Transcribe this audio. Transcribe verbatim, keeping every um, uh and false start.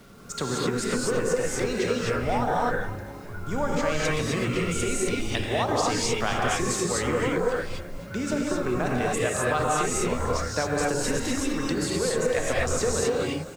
To reduce the risk of danger in water. You are trained to communicate safety and water safety practices where you work. These are proven methods that provide safeguards that will statistically reduce risk at the facility.